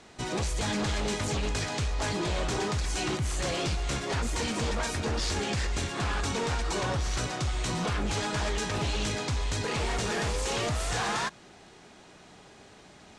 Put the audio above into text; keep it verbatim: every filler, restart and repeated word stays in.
Пусть она летит по небу птицей, там среди воздушных облаков в ангела любви превратится.